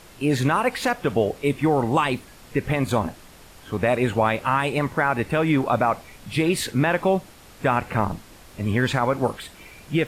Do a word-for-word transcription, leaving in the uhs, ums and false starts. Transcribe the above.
is not acceptable if your life depends on it. So that is why I am proud to tell you about Jase Medical dot com. And here's how it works. You